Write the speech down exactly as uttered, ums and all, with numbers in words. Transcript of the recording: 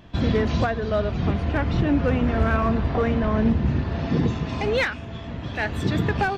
See, there's quite a lot of construction going around, going on. And yeah, that's just about